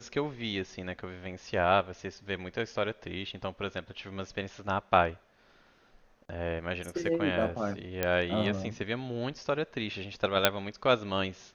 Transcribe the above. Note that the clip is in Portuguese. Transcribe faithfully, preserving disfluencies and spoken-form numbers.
que eu vi, assim, né, que eu vivenciava, você vê muita história triste. Então, por exemplo, eu tive umas experiências na APAE. É, imagino que você Sei, conhece. papai. E aí, assim, Aham. você via muita história triste. A gente trabalhava muito com as mães